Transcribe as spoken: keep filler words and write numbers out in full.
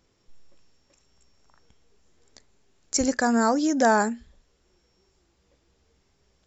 телеканал еда